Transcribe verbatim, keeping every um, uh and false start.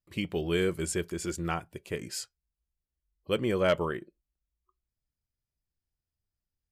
people live as if this is not the case. Let me elaborate.